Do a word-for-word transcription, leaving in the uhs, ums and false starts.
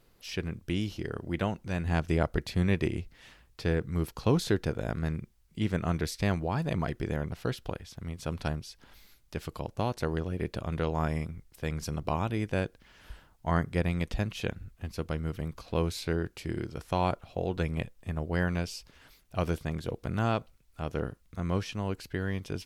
shouldn't be here, we don't then have the opportunity to move closer to them and even understand why they might be there in the first place. I mean, sometimes difficult thoughts are related to underlying things in the body that aren't getting attention. And so by moving closer to the thought, holding it in awareness, other things open up, other emotional experiences